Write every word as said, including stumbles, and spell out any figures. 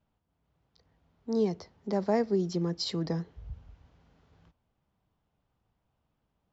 нет давай выйдем отсюда